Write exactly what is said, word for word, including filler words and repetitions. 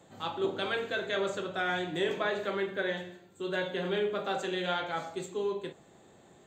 आप लोग कमेंट करके अवश्य बताएं, नेम वाइज कमेंट करें, सो दैट कि हमें भी पता चलेगा कि आप किसको